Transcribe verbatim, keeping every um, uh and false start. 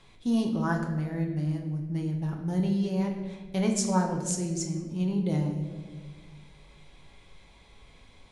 He ain't like a married man with me about money yet, and it's liable to seize him any day.